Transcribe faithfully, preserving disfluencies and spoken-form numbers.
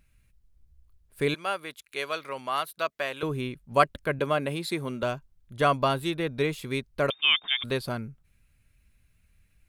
ਫਿਲਮਾਂ ਵਿਚ ਕੇਵਲ ਰੋਮਾਂਸ ਦਾ ਪਹਿਲੂ ਹੀ ਵੱਟ-ਕੱਢਵਾਂ ਨਹੀਂ ਸੀ ਹੁੰਦਾ, ਜਾਂਬਾਜ਼ੀ ਦੇ ਦ੍ਰਿਸ਼ ਵੀ ਤੜਕਦੇ ਸਨ.